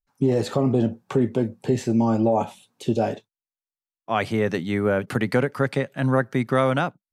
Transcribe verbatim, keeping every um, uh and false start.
Yeah, it's kind of been a pretty big piece of my life to date. I hear that you were pretty good at cricket and rugby growing up.